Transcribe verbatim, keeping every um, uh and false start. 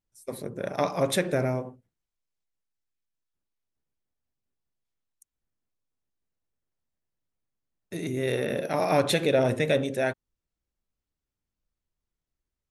stuff like that. I'll, I'll check that out. Yeah, I'll, I'll check it out. I think I need to